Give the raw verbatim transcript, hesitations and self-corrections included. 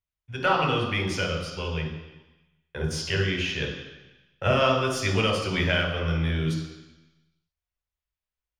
The dominoes being set up slowly, and it's scary as shit. Uh, let's see, what else do we have on the news?